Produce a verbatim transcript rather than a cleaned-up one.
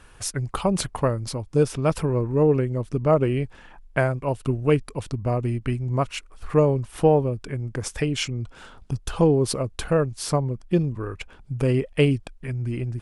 As a consequence of this lateral rolling of the body and of the weight of the body being much thrown forward in gestation, the toes are turned somewhat inward. They aid in the